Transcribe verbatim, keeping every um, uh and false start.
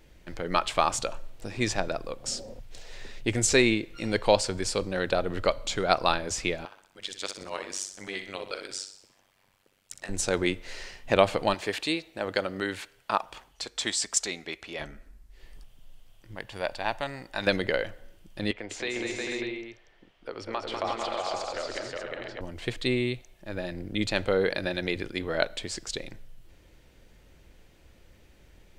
tempo much faster. So here's how that looks. You can see in the course of this ordinary data, we've got two outliers here, which is just a noise, and we ignore those. And so we head off at one fifty. Now we're going to move up to two sixteen B P M. Wait for that to happen, and then we go. And you can see, see that was much faster. one fifty, and then new tempo, and then immediately we're at two sixteen.